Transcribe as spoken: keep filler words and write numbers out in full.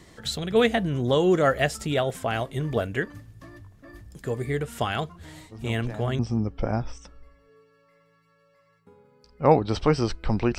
So I'm going to go ahead and load our S T L file in Blender. Go over here to File, and I'm going... in the past. Oh, this place is completely